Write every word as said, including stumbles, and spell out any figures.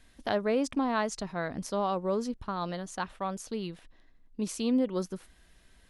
I raised my eyes to her and saw a rosy palm in a saffron sleeve. Meseemed it was the